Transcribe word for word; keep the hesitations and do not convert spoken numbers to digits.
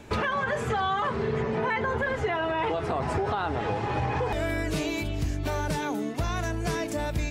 看我的手，拍到特写了没？我操，出汗了都。